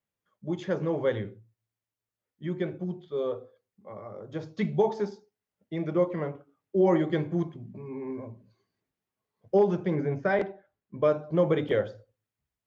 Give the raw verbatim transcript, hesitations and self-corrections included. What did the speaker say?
which has no value. You can put uh, uh, just tick boxes in the document, or you can put um, all the things inside, but nobody cares.